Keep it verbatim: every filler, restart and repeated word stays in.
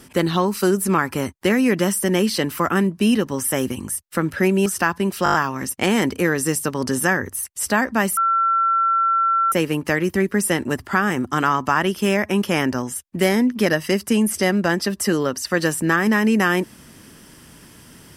then Whole Foods Market. They're your destination for unbeatable savings, from premium stopping flowers and irresistible desserts. Start by saving thirty-three percent with Prime on all body care and candles. Then get a fifteen stem bunch of tulips for just nine ninety-nine